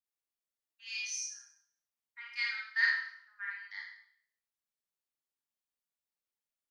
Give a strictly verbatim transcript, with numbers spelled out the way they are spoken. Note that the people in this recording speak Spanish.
Eso. Hay que anotar, marinar.